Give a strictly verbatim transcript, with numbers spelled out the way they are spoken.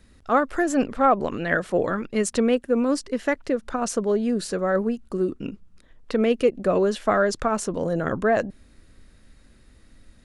Our present problem, therefore, is to make the most effective possible use of our wheat gluten, to make it go as far as possible in our bread.